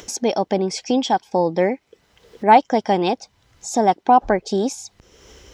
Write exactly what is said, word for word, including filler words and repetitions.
by opening Screenshot folder, right-click on it, select Properties,